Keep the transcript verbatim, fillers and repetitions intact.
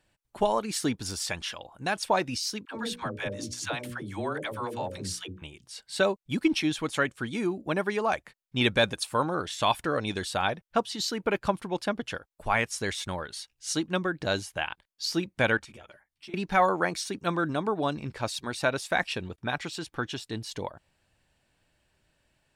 Quality sleep is essential, and that's why the Sleep Number Smart Bed is designed for your ever-evolving sleep needs. So you can choose what's right for you whenever you like. Need a bed that's firmer or softer on either side? Helps you sleep at a comfortable temperature. Quiets their snores. Sleep Number does that. Sleep better together. J D Power ranks Sleep Number number one in customer satisfaction with mattresses purchased in-store.